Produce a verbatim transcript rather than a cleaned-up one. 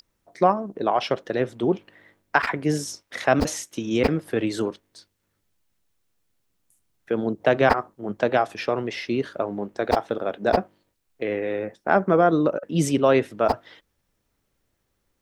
اطلع العشر تلاف دول، احجز خمس ايام في ريزورت، في منتجع منتجع في شرم الشيخ او منتجع في الغردقة. إيه، عارف ما بقى ايزي لايف بقى.